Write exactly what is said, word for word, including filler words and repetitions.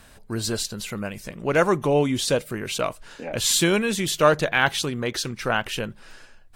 resistance from anything. Whatever goal you set for yourself, yeah. as soon as you start to actually make some traction,